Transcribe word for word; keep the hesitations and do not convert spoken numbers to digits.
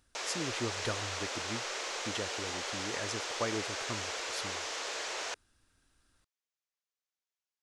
See what you have done wickedly, ejaculated he, as if quite overcome with concern.